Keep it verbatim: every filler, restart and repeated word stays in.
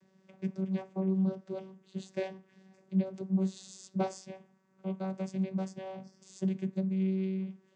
Fiturnya volume tune system. Ini untuk bus bassnya. Kalau ke atas ini bassnya sedikit lebih